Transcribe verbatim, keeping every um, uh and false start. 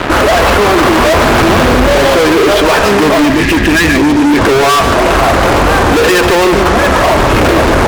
subaxdii goobay dadkii tunay hay'adda ninka waa lix iyo toban